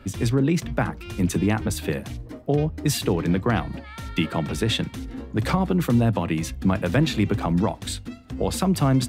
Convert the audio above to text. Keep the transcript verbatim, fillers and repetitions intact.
is released back into the atmosphere, or is stored in the ground. Decomposition. The carbon from their bodies might eventually become rocks, or sometimes